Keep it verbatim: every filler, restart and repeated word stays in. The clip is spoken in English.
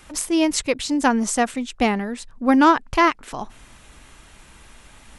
The inscriptions on the suffrage banners were not tactful.